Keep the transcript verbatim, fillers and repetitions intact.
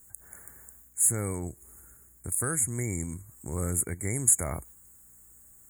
So the first meme was a GameStop